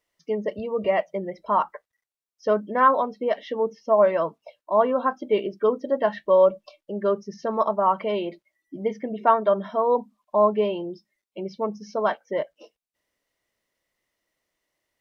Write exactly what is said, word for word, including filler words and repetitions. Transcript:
skins that you will get in this pack. So now onto the actual tutorial. All you'll have to do is go to the dashboard and go to Summer of Arcade. This can be found on Home or Games, and you just want to select it.